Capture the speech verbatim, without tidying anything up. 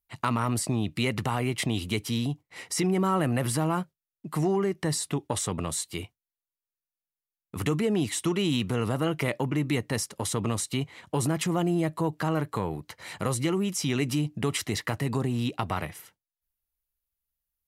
a mám s ní pět báječných dětí, si mě málem nevzala kvůli testu osobnosti. V době mých studií byl ve velké oblibě test osobnosti označovaný jako color code, rozdělující lidi do čtyř kategorií a barev.